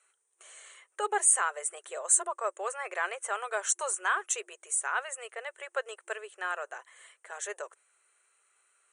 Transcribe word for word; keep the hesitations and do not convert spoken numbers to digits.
Dobar saveznik je osoba koja poznaje granice onoga što znači biti saveznik, a ne pripadnik prvih naroda, kaže doktor.